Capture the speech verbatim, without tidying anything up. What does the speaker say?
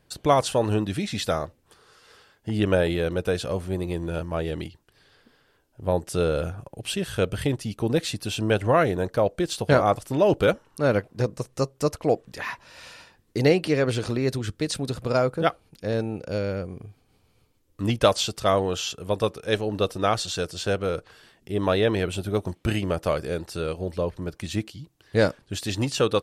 de plaats van hun divisie staan. Hiermee uh, met deze overwinning in uh, Miami. Want uh, op zich uh, begint die connectie tussen Matt Ryan en Kyle Pitts toch ja. wel aardig te lopen, hè? Nee, dat, dat, dat, dat, dat klopt. Ja. In één keer hebben ze geleerd hoe ze Pitts moeten gebruiken. Ja. En... Um... Niet dat ze trouwens... Want dat, even om dat ernaast te zetten. Ze hebben... In Miami hebben ze natuurlijk ook een prima tight end uh, rondlopen met Gesicki. Ja. Dus het is niet zo dat